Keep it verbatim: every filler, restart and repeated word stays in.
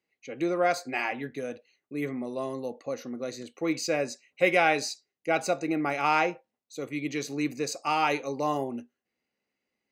Should I do the rest? Nah, you're good. Leave him alone. A little push from Iglesias. Puig says, hey, guys, got something in my eye. So if you could just leave this eye alone.